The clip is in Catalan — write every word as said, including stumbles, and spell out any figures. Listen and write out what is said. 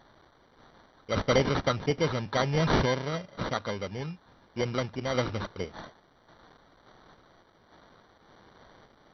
Les parets estan fetes amb canya, sorra, sac al damunt i emblanquinades després.